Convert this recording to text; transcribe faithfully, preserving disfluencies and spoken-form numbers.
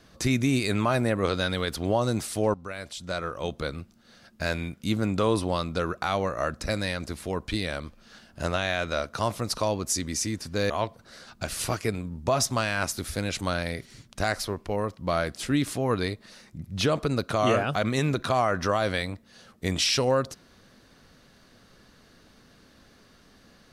T D, in my neighborhood anyway, it's one in four branches that are open. And even those ones, their hour are ten a.m. to four p.m. And I had a conference call with C B C today. I'll, I fucking bust my ass to finish my tax report by three forty. Jump in the car. Yeah. I'm in the car driving in short.